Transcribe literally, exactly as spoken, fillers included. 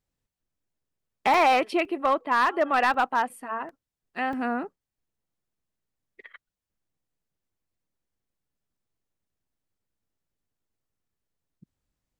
É, tinha que voltar, demorava a passar. Aham.